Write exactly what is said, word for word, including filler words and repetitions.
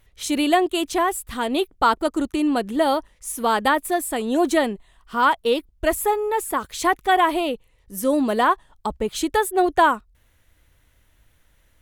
श्रीलंकेच्या स्थानिक पाककृतींमधलं स्वादाचं संयोजन हा एक प्रसन्न साक्षात्कार आहे जो मला अपेक्षितच नव्हता.